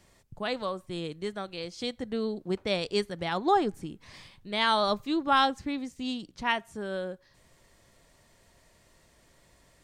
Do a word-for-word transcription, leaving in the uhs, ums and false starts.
Quavo said, this don't get shit to do with that. It's about loyalty. Now, a few blogs previously tried to